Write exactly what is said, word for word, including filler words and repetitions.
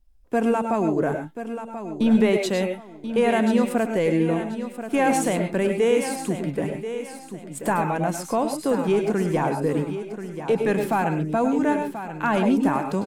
per la paura. Invece era mio fratello, che ha sempre idee stupide. Stava nascosto dietro gli alberi e per farmi paura ha imitato